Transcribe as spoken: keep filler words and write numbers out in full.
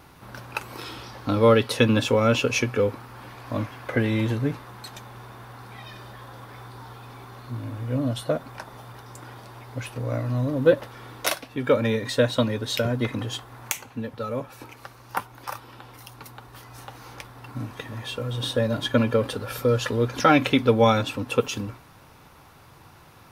And I've already tinned this wire, so it should go on pretty easily. There we go, that's that. Push the wire in a little bit. If you've got any excess on the other side, you can just nip that off. Okay, so as I say, that's going to go to the first lug. Try and keep the wires from touching